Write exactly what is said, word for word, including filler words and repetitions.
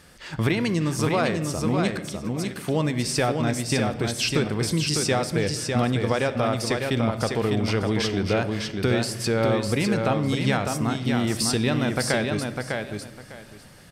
Время не называется, Время не называется. Ну, ну, фоны висят фоны на стенах, висят то есть на что это, восьмидесятые, но они говорят но о всех говорят фильмах, о которые фильмах, уже вышли, да? Вышли, то, да? Есть, то есть время там не ясно, и вселенная такая.